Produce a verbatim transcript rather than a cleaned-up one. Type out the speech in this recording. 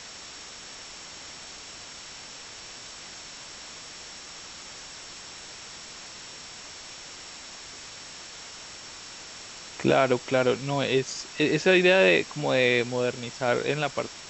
Claro, claro, no, es e- esa idea de como de modernizar en la parte